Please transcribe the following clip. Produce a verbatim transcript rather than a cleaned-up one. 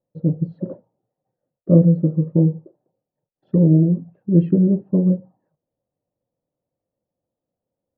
of a soul, boughs of a fold. So we should look forward